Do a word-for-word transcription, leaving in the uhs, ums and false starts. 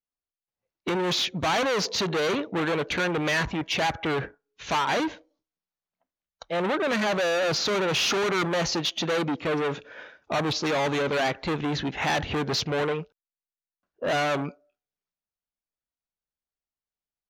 In your Bibles today, we're going to turn to Matthew chapter five. And we're going to have a, a sort of a shorter message today because of obviously all the other activities we've had here this morning. Um,